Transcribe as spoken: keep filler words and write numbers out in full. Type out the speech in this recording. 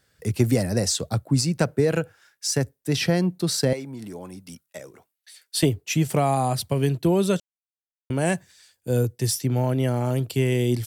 e che viene adesso acquisita per settecentosei milioni di euro. Sì, cifra spaventosa. Per me eh, testimonia anche il